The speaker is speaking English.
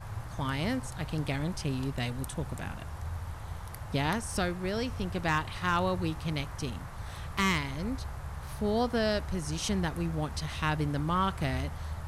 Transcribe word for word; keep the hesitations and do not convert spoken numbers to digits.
clients, I can guarantee you they will talk about it. Yeah, so really think about how are we connecting. And for the position that we want to have in the market,